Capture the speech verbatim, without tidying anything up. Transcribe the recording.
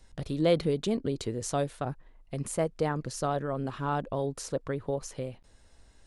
But he led her gently to the sofa and sat down beside her on the hard old slippery horsehair.